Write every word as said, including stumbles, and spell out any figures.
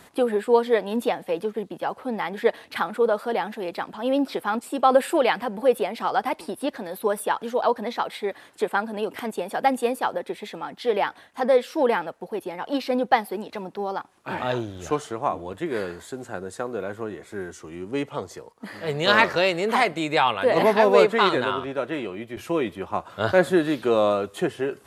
就是说是您减肥就是比较困难，就是常说的喝凉水也长胖，因为你脂肪细胞的数量它不会减少了，它体积可能缩小，就说哎我可能少吃脂肪可能有看减小，但减小的只是什么质量，它的数量呢不会减少，一生就伴随你这么多了。哎呀，说实话，我这个身材呢相对来说也是属于微胖型。哎，您还可以，您太低调了。不不不不，这一点都不低调，这有一句说一句哈。但是这个确实